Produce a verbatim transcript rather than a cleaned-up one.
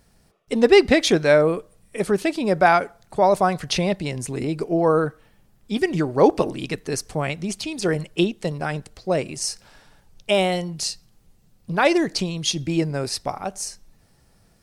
In the big picture, though, if we're thinking about qualifying for Champions League or even Europa League at this point, these teams are in eighth and ninth place, and neither team should be in those spots.